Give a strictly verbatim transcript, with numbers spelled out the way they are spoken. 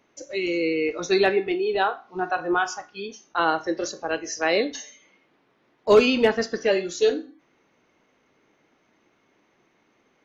Eh, os doy la bienvenida una tarde más aquí a Centro Separat Israel. Hoy me hace especial ilusión